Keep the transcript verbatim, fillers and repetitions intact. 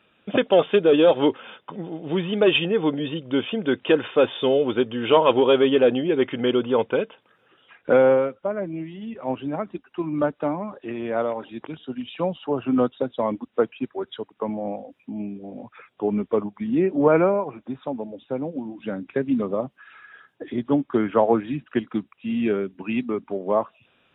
Ça fait penser d'ailleurs, vous, vous imaginez vos musiques de films de quelle façon? Vous êtes du genre à vous réveiller la nuit avec une mélodie en tête? Euh, pas la nuit, en général c'est plutôt le matin, et alors j'ai deux solutions, soit je note ça sur un bout de papier pour être sûr de pas m'en, m'en, pour ne pas l'oublier, ou alors je descends dans mon salon où j'ai un clavinova, et donc euh, j'enregistre quelques petits euh, bribes pour voir si